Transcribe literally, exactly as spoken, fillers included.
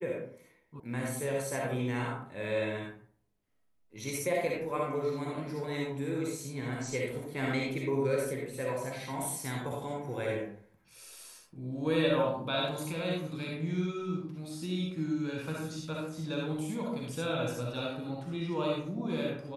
ma sœur Sabrina. Euh, j'espère qu'elle pourra me rejoindre une journée ou deux aussi, hein. Si elle trouve qu'il y a un mec qui est beau gosse, qu'elle puisse avoir sa chance, c'est important pour elle. Ouais, alors bah, dans ce cas-là, il faudrait mieux penser qu'elle fasse aussi partie de l'aventure, comme ça, elle sera directement tous les jours avec vous et elle pourra